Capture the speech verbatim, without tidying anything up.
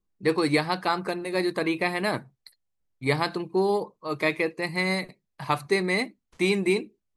देखो यहाँ काम करने का जो तरीका है ना, यहाँ तुमको अ, क्या कहते हैं, हफ्ते में तीन दिन